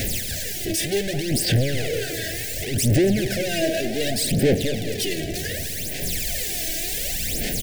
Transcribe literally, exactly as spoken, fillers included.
It's him against her. It's Democrat against Republican.